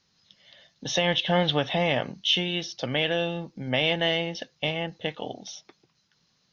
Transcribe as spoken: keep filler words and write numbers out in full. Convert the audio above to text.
The sandwich comes with ham, cheese, tomato, mayonnaise, and pickles.